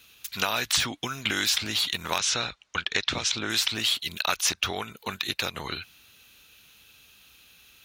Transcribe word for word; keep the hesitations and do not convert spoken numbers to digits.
Nahezu unlöslich in Wasser und etwas löslich in Aceton und Ethanol.